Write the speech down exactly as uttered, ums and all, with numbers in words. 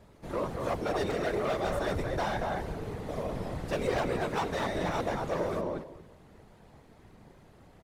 तो अपना दिल्ली में थोड़ा वैसा ही दिखता है। तो चलिए अभी दिखाते हैं यहाँ तक। तो